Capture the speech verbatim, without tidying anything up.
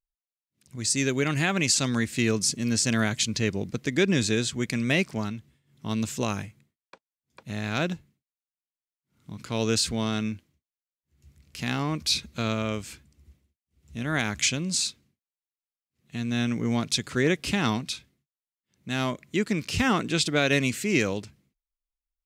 We see that we don't have any summary fields in this interaction table, but the good news is we can make one on the fly. Add, I'll call this one count of interactions, and then we want to create a count. Now, you can count just about any field,